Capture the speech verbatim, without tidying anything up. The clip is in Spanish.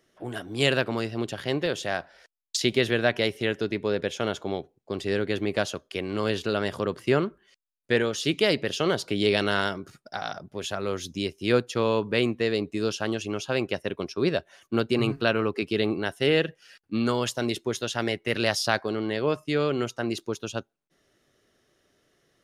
una mierda, como dice mucha gente. O sea, sí que es verdad que hay cierto tipo de personas, como considero que es mi caso, que no es la mejor opción, pero sí que hay personas que llegan a, a, pues a los dieciocho, veinte, veintidós años y no saben qué hacer con su vida. No tienen claro lo que quieren hacer, no están dispuestos a meterle a saco en un negocio, no están dispuestos a